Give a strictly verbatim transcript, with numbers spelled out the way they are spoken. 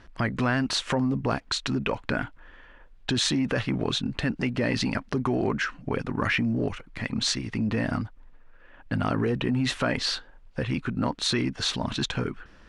I glanced from the blacks to the doctor, to see that he was intently gazing up the gorge where the rushing water came seething down, and I read in his face that he could not see the slightest hope.